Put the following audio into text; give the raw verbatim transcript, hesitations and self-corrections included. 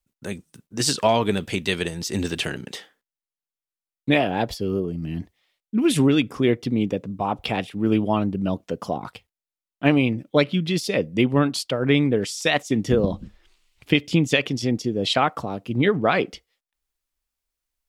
like this is all going to pay dividends into the tournament. Yeah, absolutely, man. It was really clear to me that the Bobcats really wanted to milk the clock. I mean, like you just said, they weren't starting their sets until fifteen seconds into the shot clock. And you're right.